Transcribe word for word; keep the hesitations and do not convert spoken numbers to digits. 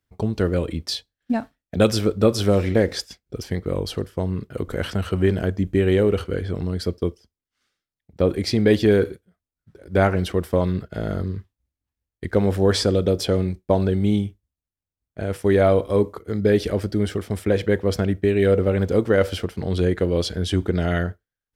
komt er wel iets. Ja. En dat is, dat is wel relaxed. Dat vind ik wel een soort van ook echt een gewin uit die periode geweest. Ondanks dat dat... dat ik zie een beetje daarin een soort van... Um, ik kan me voorstellen dat zo'n pandemie uh, voor jou ook een beetje af en toe een soort van flashback was naar die periode waarin het ook weer even een soort van onzeker was en zoeken naar